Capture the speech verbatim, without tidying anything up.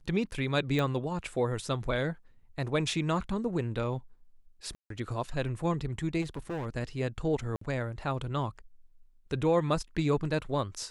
Dmitri might be on the watch for her somewhere, and when she knocked on the window, Smerdyakov had informed him two days before that he had told her where and how to knock. The door must be opened at once,